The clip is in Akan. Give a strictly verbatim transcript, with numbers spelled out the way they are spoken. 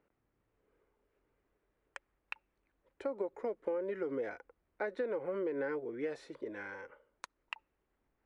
Togo Kropon ne Lomé agye ne ho menaa wɔ wiase nyinaa.